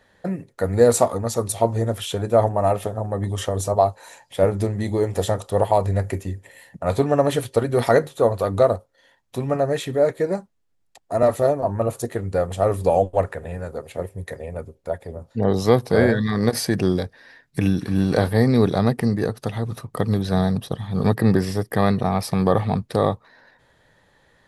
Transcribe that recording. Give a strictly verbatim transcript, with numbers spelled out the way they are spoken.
كان ليا صح مثلا صحاب هنا في الشاليه ده، هم انا عارف ان هم بيجوا شهر سبعة، مش عارف دول بيجوا امتى، عشان كنت بروح اقعد هناك كتير. انا طول ما انا ماشي في الطريق، دول الحاجات دي بتبقى متأجرة، طول ما انا ماشي بقى كده انا فاهم، عمال افتكر ده مش عارف، ده عمر كان هنا، ده مش عارف مين كان هنا، ده بتاع كده. بالظبط. ايه فاهم. انا عن نفسي ال... ال... الاغاني والاماكن دي اكتر حاجه بتفكرني بزمان بصراحه. الاماكن بالذات كمان، لما مثلا بروح منطقه